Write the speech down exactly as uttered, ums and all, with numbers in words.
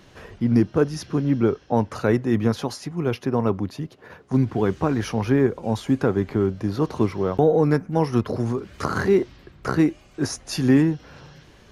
Il n'est pas disponible en trade et bien sûr si vous l'achetez dans la boutique, vous ne pourrez pas l'échanger ensuite avec euh, des autres joueurs. Bon, honnêtement je le trouve très très stylé.